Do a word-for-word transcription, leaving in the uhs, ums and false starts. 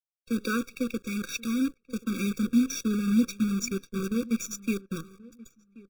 Der dortige Gedenkstein, der von Eltern und Schülern mitfinanziert wurde, existiert noch.